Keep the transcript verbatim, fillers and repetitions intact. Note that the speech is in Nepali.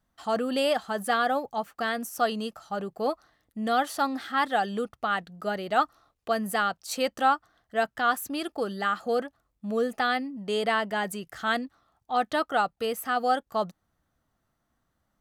हरूले हजारौँ अफगान सैनिकहरूको नरसंहार र लुटपाट गरेर पन्जाब क्षेत्र र काश्मीरको लाहोर, मुल्तान, डेरा गाजी खान, अटक र पेसावर कब्जा